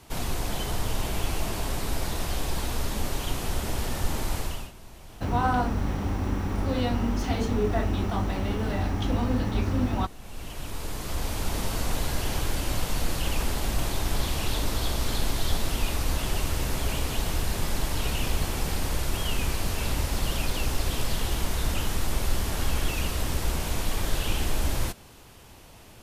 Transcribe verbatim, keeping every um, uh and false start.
ว่ากูยังใช้ชีวิตแบบนี้ต่อไปเรื่อยๆอ่ะคิดว่ามันจะดีขึ้นไหมวะ